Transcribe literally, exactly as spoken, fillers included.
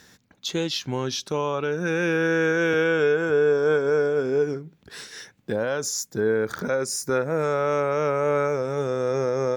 چشماش تاره، دست خسته